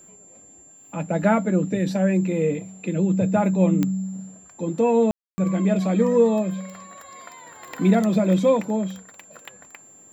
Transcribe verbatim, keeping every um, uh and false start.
hasta acá, pero ustedes saben que, que nos gusta estar con, con todos, intercambiar saludos, mirarnos a los ojos.